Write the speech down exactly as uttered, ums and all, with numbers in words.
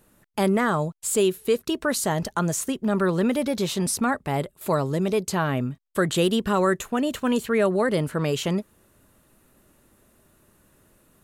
And now, save fifty percent on the Sleep Number limited edition smart bed for a limited time. For J D Power twenty twenty-three award information,